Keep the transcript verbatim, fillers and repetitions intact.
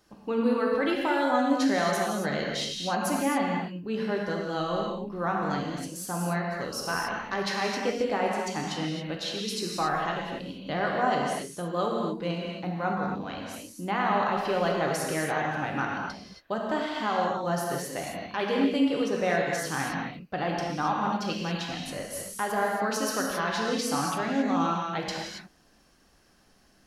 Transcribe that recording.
When we were pretty far along the trails on the ridge, once again, we heard the low grumblings somewhere close by. I tried to get the guide's attention, but she was too far ahead of me. There it was, the low whooping and rumble noise. Now I feel like I was scared out of my mind. What the hell was this thing? I didn't think it was a bear this time, but I did not want to take my chances. As our horses were casually sauntering along, I took